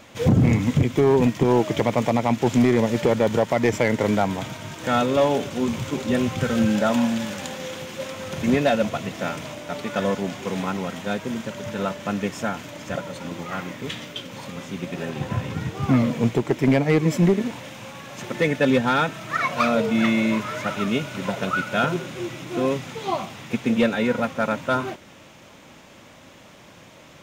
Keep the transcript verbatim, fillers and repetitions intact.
Hmm, itu untuk Kecamatan Tanah Kampung sendiri, Pak, itu ada berapa desa yang terendam, Pak? Kalau untuk yang terendam ini ada empat desa, tapi kalau perumahan warga itu mencakup delapan desa secara keseluruhan itu masih digenangi air. Hmm, untuk ketinggian airnya sendiri, seperti yang kita lihat uh, di saat ini di belakang kita itu ketinggian air rata-rata